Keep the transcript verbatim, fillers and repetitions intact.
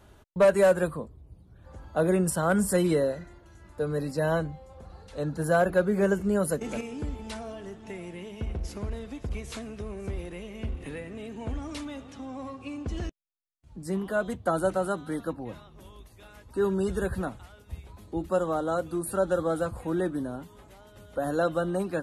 बात याद रखो, अगर इंसान सही है तो मेरी जान इंतजार कभी गलत नहीं हो सकता। जिनका भी ताजा ताजा ब्रेकअप हुआ कि उम्मीद रखना ऊपर वाला दूसरा दरवाजा खोले बिना पहला बंद नहीं कर